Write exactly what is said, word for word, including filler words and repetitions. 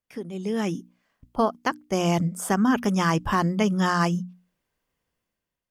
ขึ้นเรื่อยๆเพราะตั๊กแตนสามารถขยายพันธุ์ได้ง่าย